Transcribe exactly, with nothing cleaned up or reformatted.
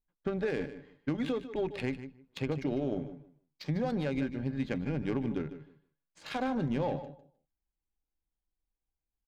그런데 여기서 또 대, 제가 좀 중요한 이야기를 좀 해드리자면은, 여러분들, 사람은요